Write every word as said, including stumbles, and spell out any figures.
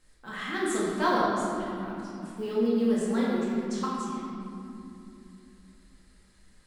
A handsome fellow, said Pencroft, if we only knew his language we could talk to him.